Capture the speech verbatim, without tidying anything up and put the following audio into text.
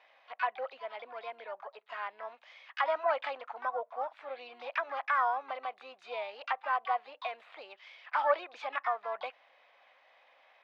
andũ igana rĩmwe rĩa mĩrongo ĩtano arĩa moĩkaine kuma gũkũ bũrũri-inĩ, amwe ao marĩ ma D J, atangathi, M C, ahũri mbica na athondeki